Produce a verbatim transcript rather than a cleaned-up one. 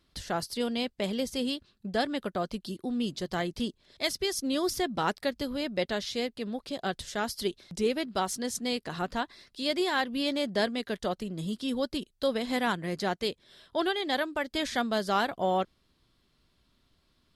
अर्थशास्त्रियों ने पहले से ही दर में कटौती की उम्मीद जताई थी। एसबीएस न्यूज से बात करते हुए बेटाशेयर के मुख्य अर्थशास्त्री डेविड बासनेस ने कहा था कि यदि आरबीआई ने दर में कटौती नहीं की होती तो वे हैरान रह जाते। उन्होंने नरम पड़ते श्रम बाजार और